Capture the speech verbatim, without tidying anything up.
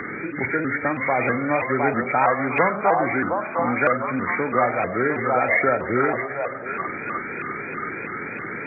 porque nós estamos fazendo nosso dever de casa e vamos traduzir. Vamos já no show, graças a Deus, graças a Deus.